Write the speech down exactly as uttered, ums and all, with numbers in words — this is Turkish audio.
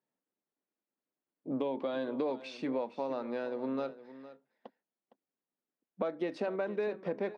Dog aynen. Dog, Shiba falan yani bunlar. Bak geçen ben de Pepe